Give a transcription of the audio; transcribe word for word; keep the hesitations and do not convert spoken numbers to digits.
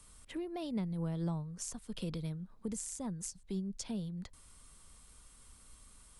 To remain anywhere long suffocated him with a sense of being tamed.